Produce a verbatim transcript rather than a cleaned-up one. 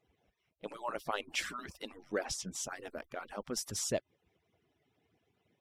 And we want to find truth and rest inside of that, God. Help us to set